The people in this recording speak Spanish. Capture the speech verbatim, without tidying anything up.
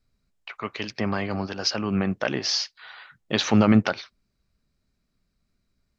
Yo creo que el tema, digamos, de la salud mental es, es fundamental.